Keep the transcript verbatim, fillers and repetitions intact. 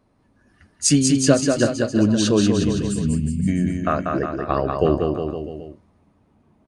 資質一般需要，遇壓力爆煲